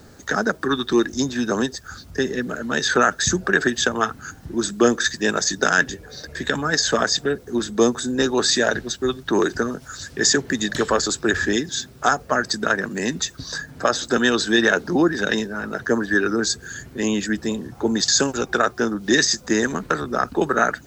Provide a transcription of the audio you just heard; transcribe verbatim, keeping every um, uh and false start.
Cada produtor individualmente tem, é mais fraco. Se o prefeito chamar os bancos que tem na cidade, fica mais fácil para os bancos negociarem com os produtores. Então, esse é o pedido que eu faço aos prefeitos, apartidariamente. Faço também aos vereadores, aí na, na Câmara de Vereadores em Juí tem comissão já tratando desse tema para ajudar a cobrar